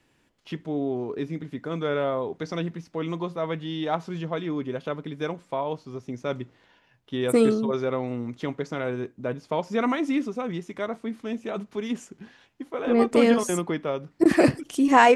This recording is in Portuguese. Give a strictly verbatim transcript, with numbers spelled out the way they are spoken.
Tipo, exemplificando, era o personagem principal, ele não gostava de astros de Hollywood, ele achava que eles eram falsos, assim, sabe? Que as Sim. pessoas eram tinham personalidades falsas e era mais isso, sabe? E esse cara foi influenciado por isso. E foi lá e Meu matou o John Deus. Lennon, coitado. Que raiva.